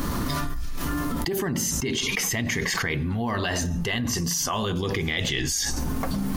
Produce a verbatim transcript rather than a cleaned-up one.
Different stitched eccentrics create more or less dense and solid-looking edges.